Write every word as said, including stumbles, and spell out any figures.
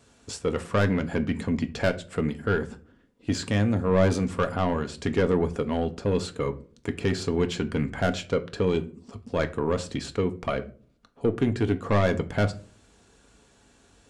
that a fragment had become detached from the Earth, he scanned the horizon for hours together with an old telescope, the case of which had been patched up till it looked like a rusty stovepipe, hoping to descry the past